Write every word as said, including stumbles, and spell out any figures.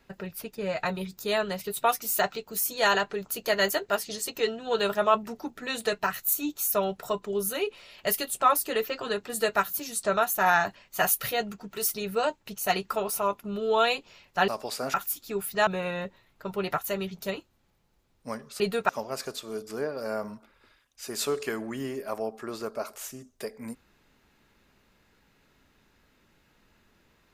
la politique américaine. Est-ce que tu penses que ça s'applique aussi à la politique canadienne? Parce que je sais que nous, on a vraiment beaucoup plus de partis qui sont proposés. Est-ce que tu penses que le fait qu'on a plus de partis, justement, ça, ça spread beaucoup plus les votes, puis que ça les concentre moins dans les cent pour cent partis qui, au final, euh, comme pour les partis américains? Oui, les deux partis. Je comprends ce que tu veux dire. Euh, c'est sûr que oui, avoir plus de partis techniques.